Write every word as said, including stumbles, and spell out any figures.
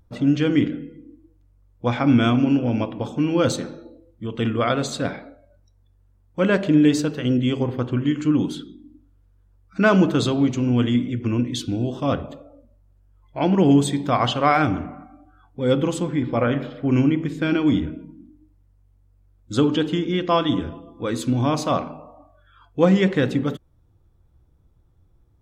جميلة، وحمام ومطبخ واسع يطل على الساحة، ولكن ليست عندي غرفة للجلوس. أنا متزوج ولي ابن اسمه خالد، عمره ست عشر عاما، ويدرس في فرع الفنون بالثانوية. زوجتي إيطالية واسمها سارة، وهي كاتبة